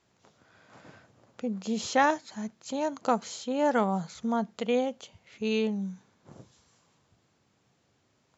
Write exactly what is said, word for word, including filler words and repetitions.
пятьдесят оттенков серого смотреть фильм